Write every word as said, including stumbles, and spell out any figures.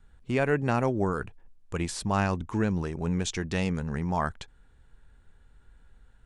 He uttered not a word, but he smiled grimly when Mister Damon remarked,